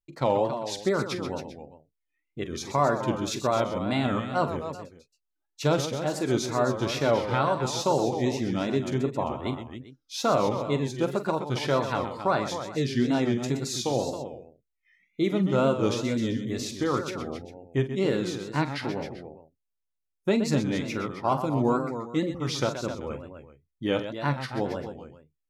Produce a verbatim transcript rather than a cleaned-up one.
called spiritual. It is hard to describe the manner of it. Just as it is hard to show how the soul is united to the body, so it is difficult to show how Christ is united to the soul. Even though this union is spiritual, it is actual. Things in nature often work imperceptibly, yet actually.